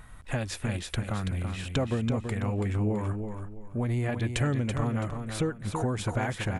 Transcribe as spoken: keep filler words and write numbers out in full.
Tad's face took on the stubborn look it always wore when he had determined upon a certain course of action.